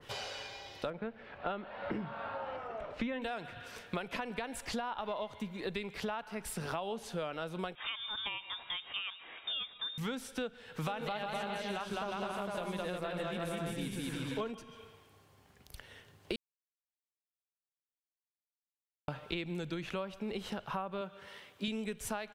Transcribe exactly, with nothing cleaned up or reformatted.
Danke. Ähm, vielen Dank. Man kann ganz klar aber auch die, den Klartext raushören. Also man wüsste, wann er wann Schlacht macht, damit er seine Liebe sieht. Und Ebene durchleuchten. Ich habe Ihnen gezeigt,